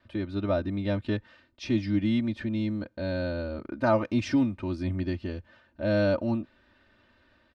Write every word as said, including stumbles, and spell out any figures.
توی اپیزود بعدی میگم که چه جوری میتونیم، در واقع ایشون توضیح میده که اون